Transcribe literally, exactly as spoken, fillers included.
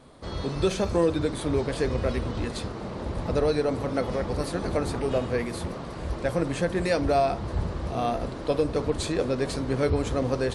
উদ্দেশ্য প্রণোদিত কিছু লোক এসে ঘটনাটি ঘটিয়েছে। আদারওয়াইজ এরকম ঘটনা ঘটার কথা ছিল না, কারণ সেটেল ডাউন হয়ে গেছিল। এখন বিষয়টি নিয়ে আমরা তদন্ত করছি। আপনারা দেখছেন বিভাগীয় কমিশনার মহোদয়